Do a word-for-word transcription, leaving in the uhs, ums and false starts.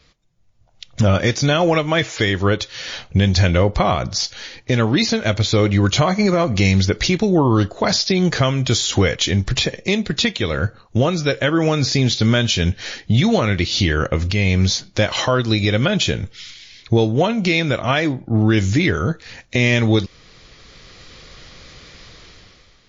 Uh, it's now one of my favorite Nintendo pods. In a recent episode, you were talking about games that people were requesting come to Switch. In, in particular, ones that everyone seems to mention. You wanted to hear of games that hardly get a mention. Well, one game that I revere and would